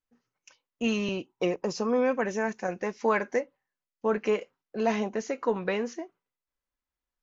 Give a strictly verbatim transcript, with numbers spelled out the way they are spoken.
Y eh, eso a mí me parece bastante fuerte porque la gente se convence